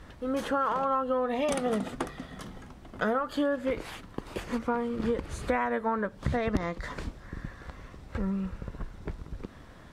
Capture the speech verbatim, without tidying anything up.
Let me try on, I'll go to heaven. I don't care if it, if I get static on the playback. I mean,